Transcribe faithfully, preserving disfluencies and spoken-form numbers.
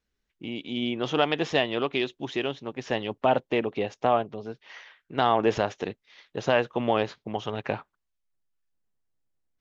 Y, y no solamente se dañó lo que ellos pusieron, sino que se dañó parte de lo que ya estaba. Entonces, no, un desastre. Ya sabes cómo es, cómo son acá.